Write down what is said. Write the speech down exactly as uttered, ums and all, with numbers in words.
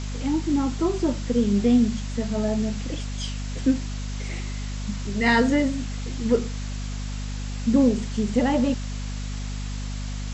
É um final tão surpreendente que você fala, não acredito. Às vezes, busque, você vai ver